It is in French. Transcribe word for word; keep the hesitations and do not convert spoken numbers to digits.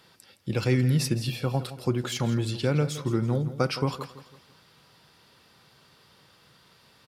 Il réunit ses différentes productions musicales sous le nom Patchwork.